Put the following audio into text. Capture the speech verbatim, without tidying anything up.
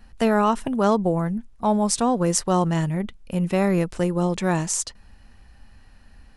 They are often well-born, almost always well-mannered, invariably well-dressed.